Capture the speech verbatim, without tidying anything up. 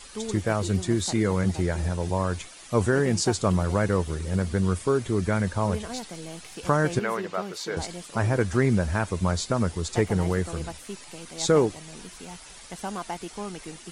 two thousand two C O N T. I have a large ovarian cyst on my right ovary and have been referred to a gynecologist. Prior to knowing about the cyst, I had a dream that half of my stomach was taken away from me. So,